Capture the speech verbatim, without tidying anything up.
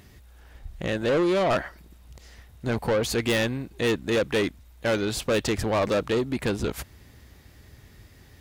And there we are. And of course, again, it, the update or the display takes a while to update because of